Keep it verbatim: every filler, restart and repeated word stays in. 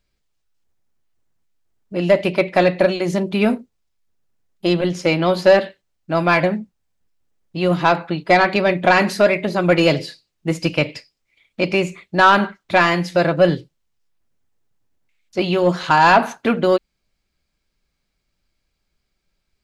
Will the ticket collector listen to you? He will say, no, sir. No, madam. You have to, you cannot even transfer it to somebody else, this ticket. It is non-transferable. So you have to do